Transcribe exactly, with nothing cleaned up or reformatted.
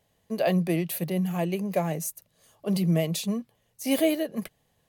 und ein Bild für den Heiligen Geist. Und die Menschen, sie redeten